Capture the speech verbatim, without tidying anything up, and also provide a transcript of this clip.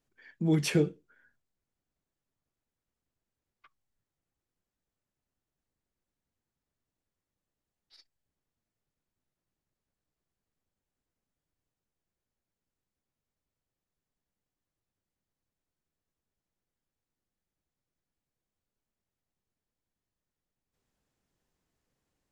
Mucho.